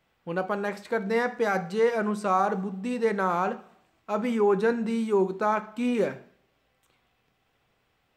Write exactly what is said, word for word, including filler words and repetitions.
हुण आपां नैक्सट करते हैं प्याजे अनुसार बुद्धि दे नाल अभियोजन की योग्यता की है।